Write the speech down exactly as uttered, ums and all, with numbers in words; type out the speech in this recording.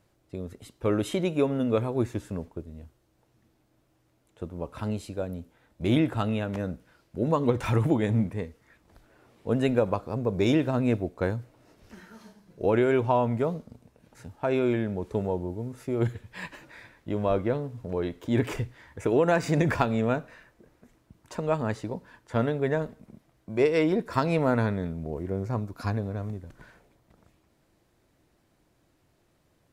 지금 별로 실익이 없는 걸 하고 있을 수는 없거든요. 저도 막 강의 시간이 매일 강의하면 몸한 걸 다뤄보겠는데 언젠가 막 한번 매일 강의해 볼까요? 월요일 화엄경, 화요일 뭐 도마복음, 수요일 유마경 뭐 이렇게 이렇게 해서 원하시는 강의만 청강하시고 저는 그냥 매일 강의만 하는 뭐 이런 삶도 가능은 합니다.